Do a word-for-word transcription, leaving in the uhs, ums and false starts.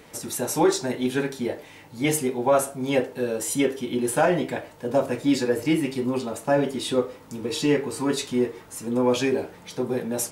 Вся сочная и в жирке. Если у вас нет э, сетки или сальника, тогда в такие же разрезики нужно вставить еще небольшие кусочки свиного жира, чтобы мясо